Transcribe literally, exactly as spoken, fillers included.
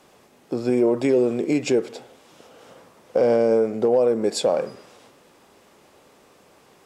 the ordeal in Egypt and the one in Mitzrayim.